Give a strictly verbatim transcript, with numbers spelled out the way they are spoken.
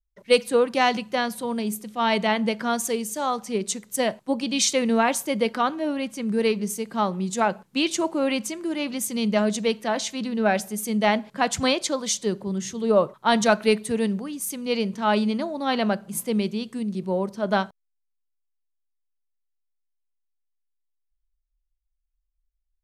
Rektör geldikten sonra istifa eden dekan sayısı altıya çıktı. Bu gidişle üniversite dekan ve öğretim görevlisi kalmayacak. Birçok öğretim görevlisinin de Hacı Bektaş Veli Üniversitesi'nden kaçmaya çalıştığı konuşuluyor. Ancak rektörün bu isimlerin tayinini onaylamak istemediği gün gibi ortada.